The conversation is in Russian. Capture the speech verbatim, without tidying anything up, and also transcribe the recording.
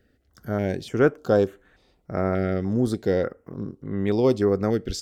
Сюжет кайф, музыка, мелодия у одного персонажа